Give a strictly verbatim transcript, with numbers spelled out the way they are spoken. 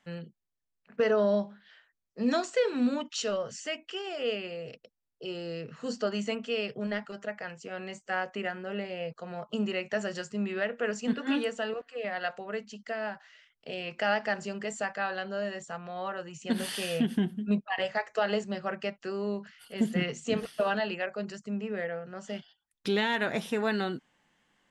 Mm, pero no sé mucho. Sé que eh, justo dicen que una que otra canción está tirándole como indirectas a Justin Bieber, pero siento que ya Ujú. es algo que a la pobre chica, eh, cada canción que saca hablando de desamor o diciendo que mi pareja actual es mejor que tú, este, siempre lo van a ligar con Justin Bieber o no sé. Claro, es que bueno.